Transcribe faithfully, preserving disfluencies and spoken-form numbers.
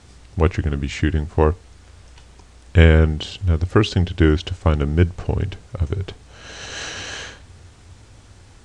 what you're going to be shooting for. And now the first thing to do is to find a midpoint of it.